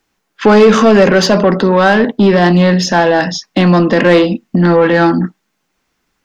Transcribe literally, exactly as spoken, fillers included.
Fue hijo de Rosa Portugal y Daniel Salas, en Monterrey, Nuevo León.